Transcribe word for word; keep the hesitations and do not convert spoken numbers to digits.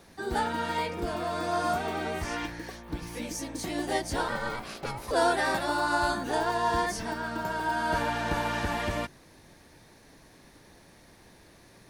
Light glows, we face into the dawn, float out on the tide.